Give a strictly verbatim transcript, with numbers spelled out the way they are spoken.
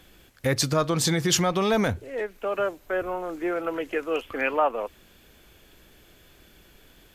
Έτσι θα τον συνηθίσουμε να τον λέμε. Ε, τώρα παίρνουν δύο νόμοι και εδώ στην Ελλάδα.